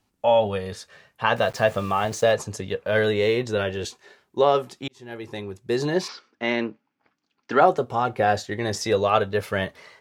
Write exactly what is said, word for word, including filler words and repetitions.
always had that type of mindset since an early age that I just loved each and everything with business. And throughout the podcast, you're going to see a lot of different